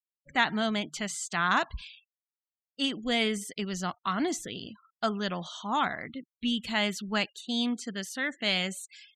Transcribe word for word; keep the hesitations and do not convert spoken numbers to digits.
that moment to stop, it was, it was honestly a little hard, because what came to the surface